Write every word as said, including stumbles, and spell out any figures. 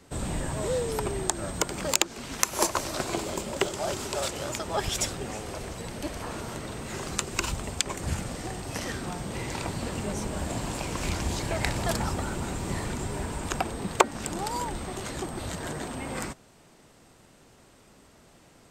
すごい人。